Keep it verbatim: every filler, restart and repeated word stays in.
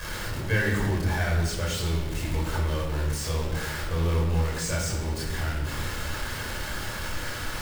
very cool to have, especially when people come over, and so a little more accessible to kind of